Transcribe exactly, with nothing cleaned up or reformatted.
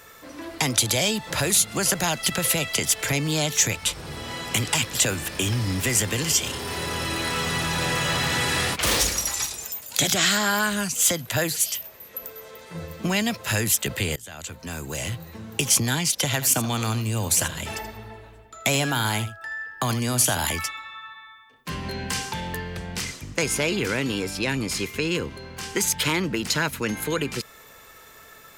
And today, Post was about to perfect its premier trick, an act of invisibility. Ta-da, said Post. When a post appears out of nowhere, it's nice to have someone on your side. A M I, on your side. They say you're only as young as you feel. This can be tough when forty percent